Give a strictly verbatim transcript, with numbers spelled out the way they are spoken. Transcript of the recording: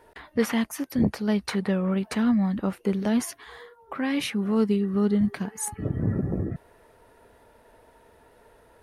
This accident led to the retirement of the less crash-worthy wooden cars.